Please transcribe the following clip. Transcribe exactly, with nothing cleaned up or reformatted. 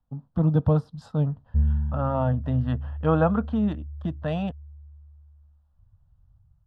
pelo depósito de sangue. Ah, entendi. Eu lembro que, que tem